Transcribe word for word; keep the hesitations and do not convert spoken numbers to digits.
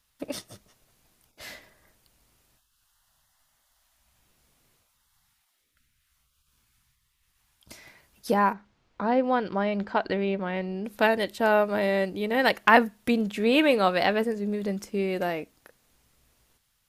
Yeah, I want my own cutlery, my own furniture, my own, you know, like I've been dreaming of it ever since we moved into like